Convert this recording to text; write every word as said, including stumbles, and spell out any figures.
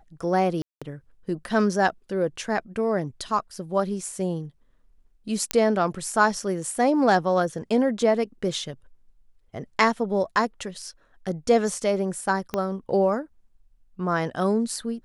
gladiator who comes out through a trapdoor and talks of what he's seen. You stand on precisely the same level as an energetic bishop, an affable actress, a devastating cyclone, or mine own sweet